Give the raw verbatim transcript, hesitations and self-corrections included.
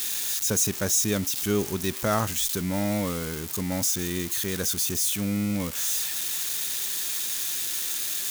ça s'est passé un petit peu au départ, justement, euh, comment s'est créée l'association. Euh,